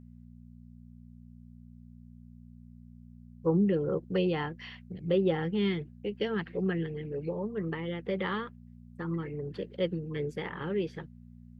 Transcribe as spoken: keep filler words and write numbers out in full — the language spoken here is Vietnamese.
Cũng được. Bây giờ bây giờ nha, cái kế hoạch của mình là ngày mười bốn mình bay ra tới đó, xong rồi mình check in, mình sẽ ở resort